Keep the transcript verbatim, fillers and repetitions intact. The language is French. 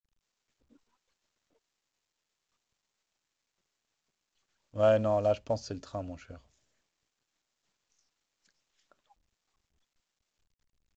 Ouais, non, là, je pense que c'est le train, mon cher.